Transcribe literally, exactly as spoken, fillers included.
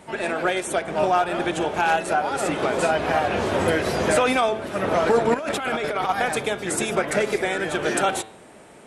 in a race so I can pull out individual pads out of the sequence. So, you know, we're, we're really trying to make an authentic N P C, but take advantage of the touch